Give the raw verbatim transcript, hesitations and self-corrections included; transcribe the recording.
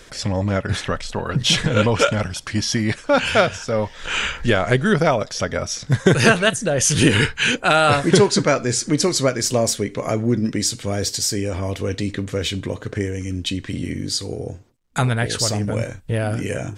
And all matters direct storage, and most matters P C. So, yeah, I agree with Alex, I guess. That's nice of you. Uh, we talked about this. We talked about this last week, but I wouldn't be surprised to see a hardware decompression block appearing in G P Us or on the next or one somewhere. Even. Yeah, yeah.